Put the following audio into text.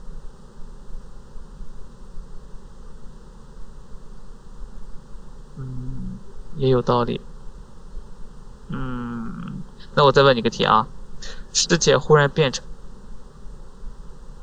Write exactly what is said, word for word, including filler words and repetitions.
嗯，也有道理。嗯，那我再问你个题啊，世界忽然变成